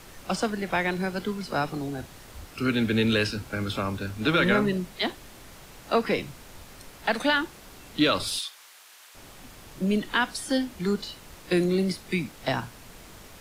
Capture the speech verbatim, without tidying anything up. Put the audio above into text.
Og så vil jeg bare gerne høre, hvad du vil svare for nogle af dem. Du hørte din veninde Lasse, hvad han vil svare om det. Men det vil jeg gerne. Min... Ja. Okay. Er du klar? Yes. Min absolut yndlingsby er...